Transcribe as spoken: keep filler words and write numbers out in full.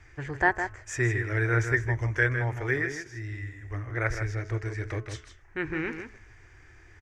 resultat? Sí, la veritat estic molt content, molt feliç i bueno, gràcies a totes i a tots. Uh-huh.